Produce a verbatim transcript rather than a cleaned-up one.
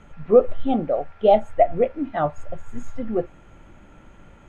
Brooke Hindle guessed that Rittenhouse assisted with